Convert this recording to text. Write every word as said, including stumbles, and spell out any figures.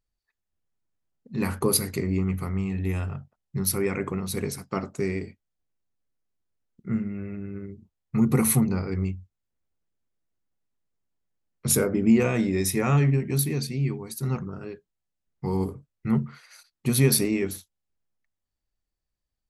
las cosas que vi en mi familia, no sabía reconocer esa parte mm, muy profunda de mí. O sea, vivía y decía, ah, yo, yo soy así, o esto es normal, o no, yo soy así, es-